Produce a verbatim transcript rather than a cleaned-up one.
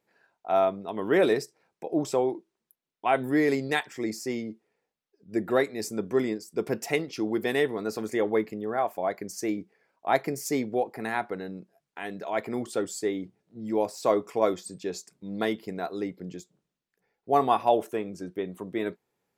Um, I'm a realist, but also I really naturally see the greatness and the brilliance, the potential within everyone. That's obviously Awaken Your Alpha. I can see, I can see what can happen, and and I can also see you are so close to just making that leap. And just one of my whole things has been from being a